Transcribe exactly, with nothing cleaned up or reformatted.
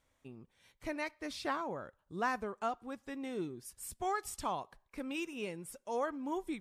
Connect the shower, lather up with the news, sports talk, comedians, or movie